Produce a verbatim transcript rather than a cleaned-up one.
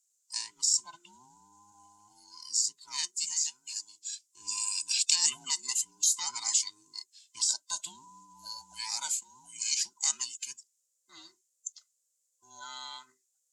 بس برضه الذكريات دي لازم يعني نحكيها لأولادنا في المستقبل عشان يخططوا ويعرفوا ويعيشوا بأمل كده.